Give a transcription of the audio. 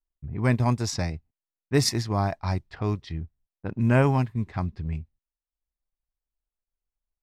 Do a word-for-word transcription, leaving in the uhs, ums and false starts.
He went on to say, "This is why I told you that no one can come to me